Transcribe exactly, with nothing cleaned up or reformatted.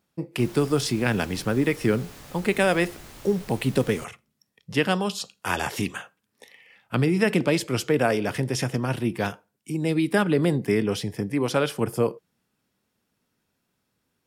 que todo siga en la misma dirección, aunque cada vez un poquito peor. Llegamos a la cima. A medida que el país prospera y la gente se hace más rica, inevitablemente los incentivos al esfuerzo